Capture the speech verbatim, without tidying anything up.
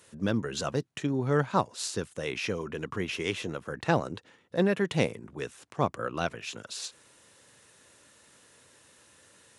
members of it to her house if they showed an appreciation of her talent and entertained with proper lavishness.